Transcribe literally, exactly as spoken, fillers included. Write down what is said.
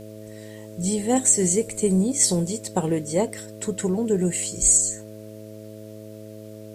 Diverses ecténies sont dites par le diacre tout au long de l'office.